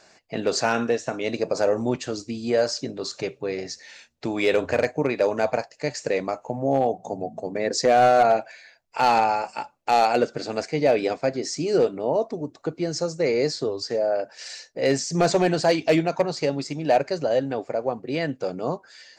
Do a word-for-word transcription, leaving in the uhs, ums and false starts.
en los Andes también y que pasaron muchos días y en los que pues tuvieron que recurrir a una práctica extrema como, como comerse a, a, a, a las personas que ya habían fallecido, ¿no? ¿Tú, tú qué piensas de eso? O sea, es más o menos, hay, hay una conocida muy similar que es la del náufrago hambriento, ¿no?